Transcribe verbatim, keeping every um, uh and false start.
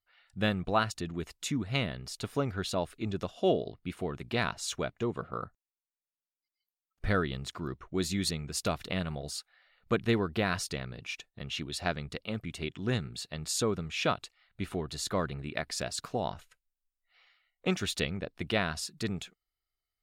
then blasted with two hands to fling herself into the hole before the gas swept over her. Perion's group was using the stuffed animals, but they were gas-damaged, and she was having to amputate limbs and sew them shut before discarding the excess cloth. Interesting that the gas didn't